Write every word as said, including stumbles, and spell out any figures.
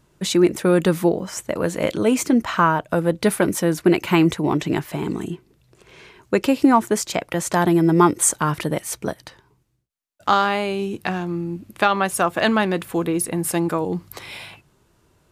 She went through a divorce that was at least in part over differences when it came to wanting a family. We're kicking off this chapter starting in the months after that split. I um, found myself in my mid-forties and single.